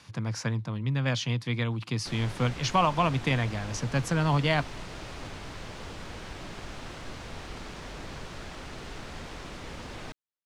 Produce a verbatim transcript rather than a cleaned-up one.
meg szerintem, hogy minden verseny hétvégére úgy készüljön föl, és vala, valami tényleg elveszett. Egyszerűen, ahogy el...